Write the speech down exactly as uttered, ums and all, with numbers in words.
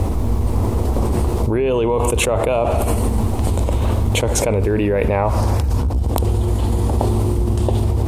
Really woke the truck up. Truck's kind of dirty right now.